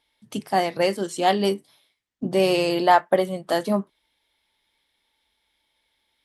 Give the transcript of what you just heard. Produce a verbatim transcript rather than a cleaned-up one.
de redes sociales, de la presentación.